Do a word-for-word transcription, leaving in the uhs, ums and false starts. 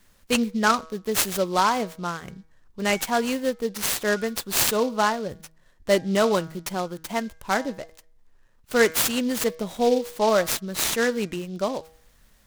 Think not that this is a lie of mine, when I tell you that the disturbance was so violent that no one could tell the tenth part of it, for it seemed as if the whole forest must surely be engulfed.